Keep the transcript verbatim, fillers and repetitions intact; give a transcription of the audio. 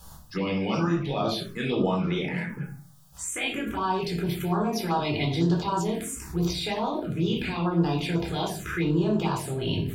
Join Wondery Plus in the Wondery app. Say goodbye to performance-robbing engine deposits with Shell V-Power Nitro Plus Premium Gasoline.